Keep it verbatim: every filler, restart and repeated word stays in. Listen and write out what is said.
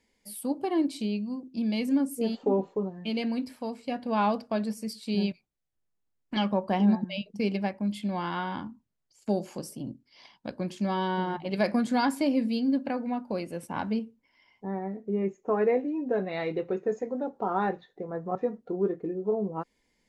Super antigo e mesmo E é assim fofo, né? ele é muito fofo e atual. Tu pode assistir É, a qualquer é, momento e ele vai continuar fofo, assim. Vai continuar, sim. ele vai continuar servindo para alguma coisa, sabe? É, e a história é linda, né? Aí depois tem a segunda parte, que tem mais uma aventura, que eles vão lá.